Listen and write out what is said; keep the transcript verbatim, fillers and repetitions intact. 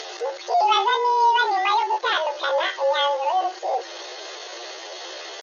mukibaza niba nyuma yo gutandukana imyanzuro y'urukiko